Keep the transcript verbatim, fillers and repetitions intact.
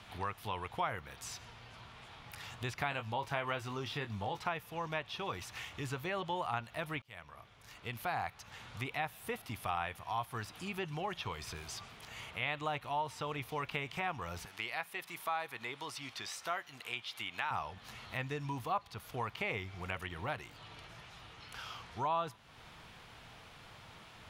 workflow requirements. This kind of multi-resolution, multi-format choice is available on every camera. In fact, the F fifty-five offers even more choices. And like all Sony four K cameras, the F fifty-five enables you to start in H D now and then move up to four K whenever you're ready. RAW's